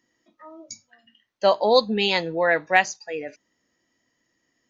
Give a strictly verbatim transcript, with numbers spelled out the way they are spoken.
The old man wore a breastplate of